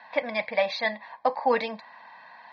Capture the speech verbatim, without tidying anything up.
manipulation according